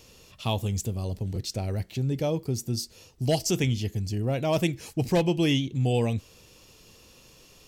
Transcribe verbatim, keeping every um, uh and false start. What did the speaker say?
how things develop and which direction they go, because there's lots of things you can do right now. I think we're probably more on